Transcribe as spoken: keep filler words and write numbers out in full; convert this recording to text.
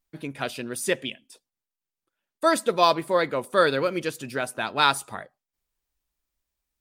concussion recipient. First of all, before I go further, let me just address that last part.